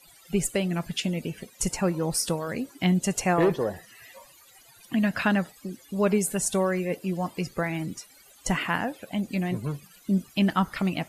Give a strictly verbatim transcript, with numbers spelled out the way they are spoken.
this being an opportunity for, to tell your story and to tell, Hugely. you know, kind of what is the story that you want this brand to have. And, you know, mm-hmm. in, in upcoming ep